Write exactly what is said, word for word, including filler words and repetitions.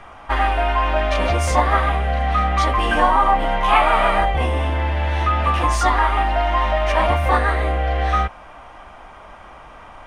to decide to be all we can be. Look inside, try to find